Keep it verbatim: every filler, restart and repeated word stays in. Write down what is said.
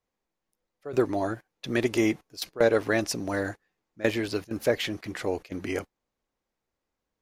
Furthermore, to mitigate the spread of ransomware, measures of infection control can be applied.